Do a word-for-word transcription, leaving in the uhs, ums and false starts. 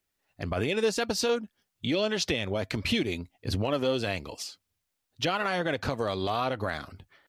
And by the end of this episode, you'll understand why computing is one of those angles. John and I are going to cover a lot of ground,